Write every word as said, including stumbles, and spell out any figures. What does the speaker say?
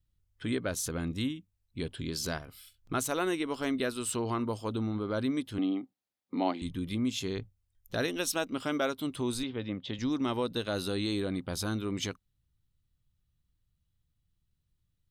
توی بسته‌بندی یا توی ظرف. مثلا اگه بخوایم گز و سوهان با خودمون ببریم میتونیم؟ ماهی دودی میشه؟ در این قسمت میخوایم براتون توضیح بدیم چجور مواد غذایی ایرانی پسند رو میشه